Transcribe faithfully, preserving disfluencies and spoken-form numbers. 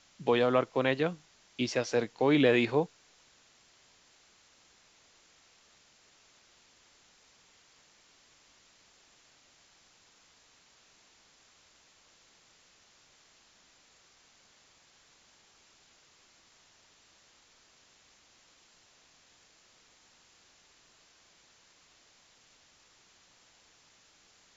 voy a hablar con ella, y se acercó y le dijo: